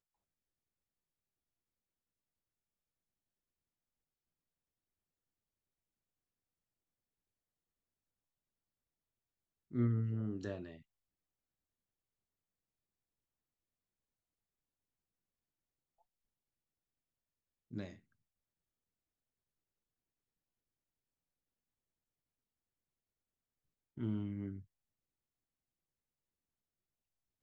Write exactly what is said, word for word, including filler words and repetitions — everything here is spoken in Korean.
음, 네네. 네. 음,